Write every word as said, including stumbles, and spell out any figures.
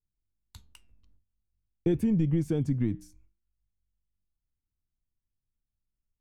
eighteen degrees centigrade.